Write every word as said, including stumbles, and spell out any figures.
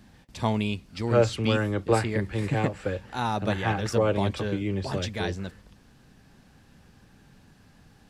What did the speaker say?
Tony, Jordan Person Spieth wearing a black and pink outfit. uh, but yeah, there's a bunch of, bunch of guys in the